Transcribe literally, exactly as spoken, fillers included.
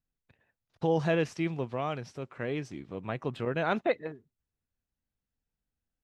Full head of steam LeBron is still crazy, but Michael Jordan, I'm ta-